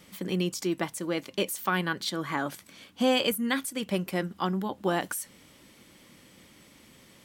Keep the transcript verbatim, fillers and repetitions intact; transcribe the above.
definitely need to do better with. It's financial health. Here is Natalie Pinkham on what works.